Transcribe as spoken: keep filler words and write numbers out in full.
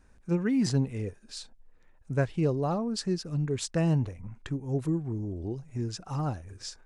The reason is that he allows his understanding to overrule his eyes.